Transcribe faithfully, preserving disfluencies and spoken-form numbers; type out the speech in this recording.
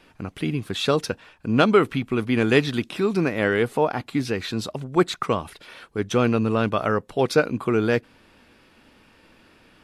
and are pleading for shelter. A number of people have been allegedly killed in the area for accusations of witchcraft. We're joined on the line by our reporter, Nkululeko